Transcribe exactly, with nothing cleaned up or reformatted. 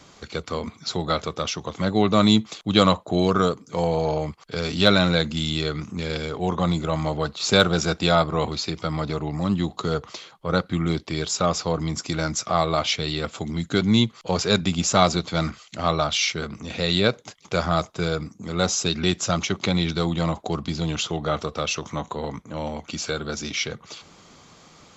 ezeket a szolgáltatásokat megoldani. Ugyanakkor a jelenlegi organigramma vagy szervezeti ábra, hogy szépen magyarul mondjuk, a repülőtér száz harminckilenc álláshelyjel fog működni, az eddigi száz ötven állás helyett, tehát lesz egy létszámcsökkenés, de ugyanakkor bizonyos szolgáltatásoknak a, a kiszervezése.